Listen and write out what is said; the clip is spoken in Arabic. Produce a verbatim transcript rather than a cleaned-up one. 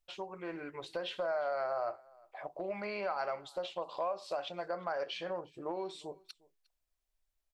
شغل المستشفى حكومي على مستشفى خاص عشان اجمع قرشين والفلوس و...